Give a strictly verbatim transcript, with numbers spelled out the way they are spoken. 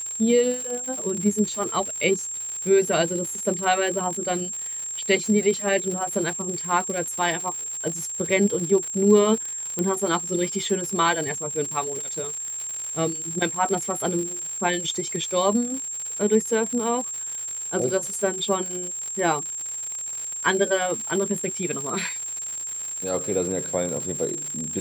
viele und die sind schon auch echt böse. Also das ist dann teilweise, hast du dann, stechen die dich halt und hast dann einfach einen Tag oder zwei einfach, also es brennt und juckt nur und hast dann auch so ein richtig schönes Mal dann erstmal für ein paar Monate. Ähm, mein Partner ist fast an einem Fallenstich gestorben, äh, durch Surfen auch. Also das ist dann schon, ja, andere, andere Perspektive nochmal. Ja, okay, da sind ja Quallen auf jeden Fall ein